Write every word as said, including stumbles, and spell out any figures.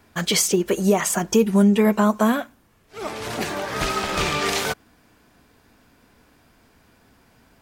Majesty, but yes, I did wonder about that.